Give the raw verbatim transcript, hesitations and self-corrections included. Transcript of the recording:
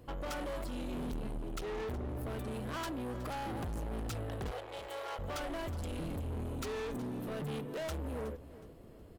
apology for the harm you caused me. I don't need no apology for the pain you